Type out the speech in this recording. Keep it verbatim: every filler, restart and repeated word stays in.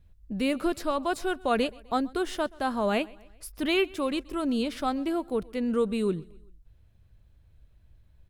দীর্ঘ ছয় বছর পরে অন্তঃসত্ত্বা হওয়ায় স্ত্রীর চরিত্র নিয়ে সন্দেহ করতেন রবিউল।